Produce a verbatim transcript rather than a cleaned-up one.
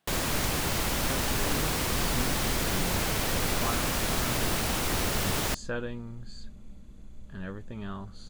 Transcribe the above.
Settings and everything else.